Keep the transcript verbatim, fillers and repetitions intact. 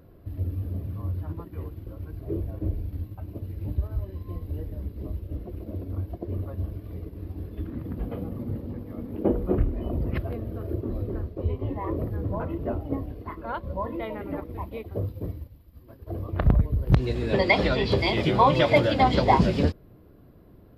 The next station is Morisaki Noshita.